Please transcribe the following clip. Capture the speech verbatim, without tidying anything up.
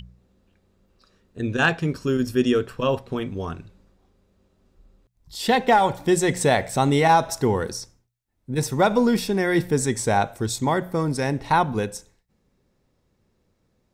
And that concludes video twelve point one. Check out PhysicsX on the app stores. This revolutionary physics app for smartphones and tablets